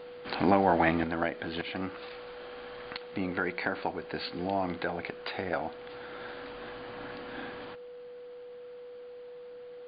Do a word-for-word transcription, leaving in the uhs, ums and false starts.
lower wing in the right position, being very careful with this long, delicate tail.